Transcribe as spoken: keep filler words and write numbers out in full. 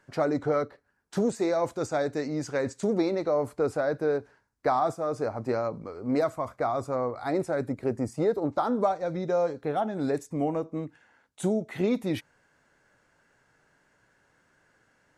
Charlie Kirk zu sehr auf der Seite Israels, zu wenig auf der Seite Gazas. Er hat ja mehrfach Gaza einseitig kritisiert und dann war er wieder, gerade in den letzten Monaten, zu kritisch.